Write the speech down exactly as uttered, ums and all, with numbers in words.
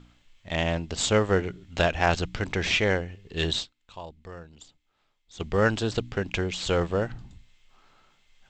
and the server that has a printer share is called Burns. So Burns is the printer server.